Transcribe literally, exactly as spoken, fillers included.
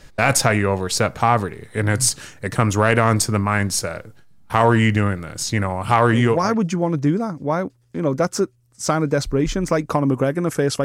That's how you overset poverty. And it's it comes right on to the mindset. How are you doing this? You know, how are you? Why would you want to do that? Why, you know, that's a sign of desperation. It's like Conor McGregor in the first fight.